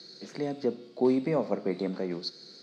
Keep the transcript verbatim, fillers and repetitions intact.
इसलिए आप जब कोई भी ऑफ़र पेटीएम का यूज़